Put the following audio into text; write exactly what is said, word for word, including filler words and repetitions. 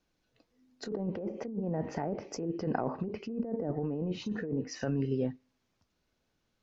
Zu den Gästen jener Zeit zählten auch Mitglieder der rumänischen Königsfamilie.